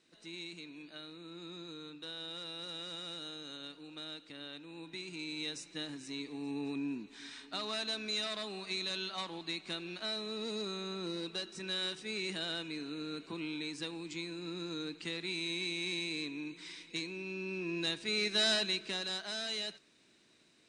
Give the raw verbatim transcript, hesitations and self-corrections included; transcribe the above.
يأتيهم أنباء ما كانوا به يستهزئون أولم يروا إلى الأرض كم أنبتنا فيها من كل زوج كريم إن في ذلك لآية